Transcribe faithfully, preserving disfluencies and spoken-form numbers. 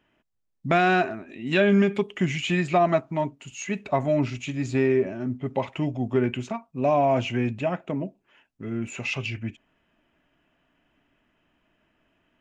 Ben, il y a une méthode que j'utilise là maintenant tout de suite. Avant, j'utilisais un peu partout Google et tout ça. Là, je vais directement euh, sur ChatGPT.